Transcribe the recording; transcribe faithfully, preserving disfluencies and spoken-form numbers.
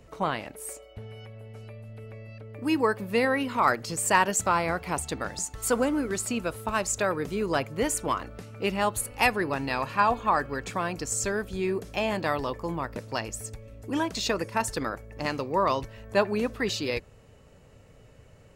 clients. We work very hard to satisfy our customers, so when we receive a five-star review like this one, it helps everyone know how hard we're trying to serve you and our local marketplace. We like to show the customer and the world that we appreciate